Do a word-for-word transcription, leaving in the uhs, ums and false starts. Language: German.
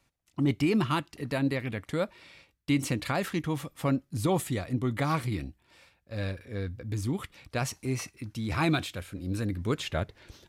Mit dem hat dann der Redakteur den Zentralfriedhof von Sofia in Bulgarien äh, äh, besucht. Das ist die Heimatstadt von ihm, seine Geburtsstadt.